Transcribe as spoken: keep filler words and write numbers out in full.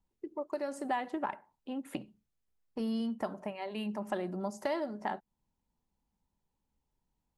E por curiosidade vai. Enfim. E então tem ali, então falei do mosteiro, do teatro